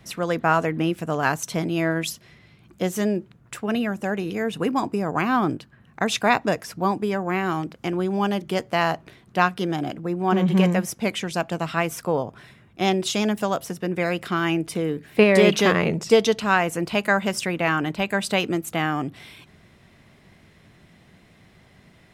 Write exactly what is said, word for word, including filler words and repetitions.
It's really bothered me for the last ten years is in twenty or thirty years, we won't be around. Our scrapbooks won't be around, and we want to get that documented. We wanted mm-hmm. to get those pictures up to the high school. And Shannon Phillips has been very kind to very digi- kind. digitize and take our history down and take our statements down.